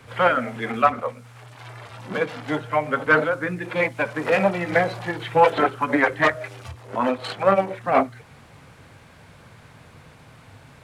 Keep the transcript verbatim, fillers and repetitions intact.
turned in London. Messages from the desert indicate that the enemy massed his forces for the attack on a small front